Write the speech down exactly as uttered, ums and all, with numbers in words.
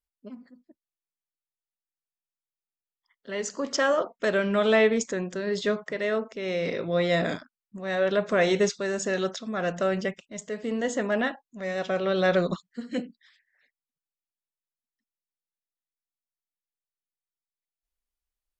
La he escuchado, pero no la he visto, entonces yo creo que voy a, voy a verla por ahí después de hacer el otro maratón, ya que este fin de semana voy a agarrarlo largo.